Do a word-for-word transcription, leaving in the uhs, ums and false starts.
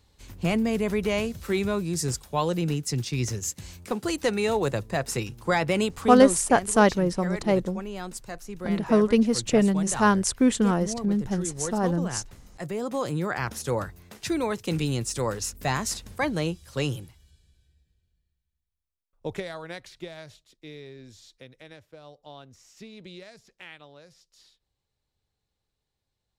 Handmade every day, Primo uses quality meats and cheeses. Complete the meal with a Pepsi. Grab any Primo Wallace sat sideways on the table and, holding his chin in his hand, scrutinized him in pensive silence. Available in your app store. True North convenience stores. Fast, friendly, clean. Okay, our next guest is an N F L on C B S analyst.